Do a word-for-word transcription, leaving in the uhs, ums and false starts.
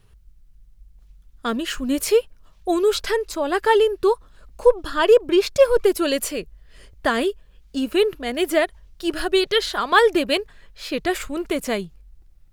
আমি শুনেছি অনুষ্ঠান চলাকালীন তো খুব ভারী বৃষ্টি হতে চলেছে, তাই ইভেন্ট ম্যানেজার কীভাবে এটা সামাল দেবেন সেটা শুনতে চাই।